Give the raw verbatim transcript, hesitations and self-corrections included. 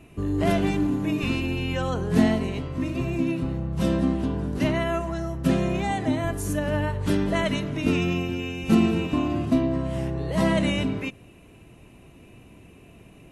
Let it be, oh let it be. There will be an answer. Let it be. Let it be.